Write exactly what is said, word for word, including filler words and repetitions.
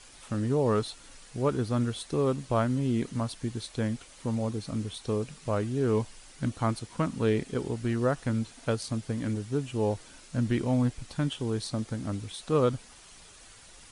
from yours. What is understood by me must be distinct from what is understood by you, and consequently it will be reckoned as something individual and be only potentially something understood,